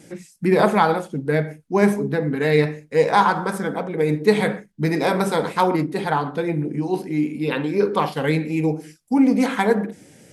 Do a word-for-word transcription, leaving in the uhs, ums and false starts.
بيبقى قافل على نفسه الباب، واقف قدام مرايه، آه، قعد مثلا قبل ما ينتحر من الآن مثلا حاول ينتحر عن طريق انه يقص يعني يقطع شرايين ايده. كل دي حالات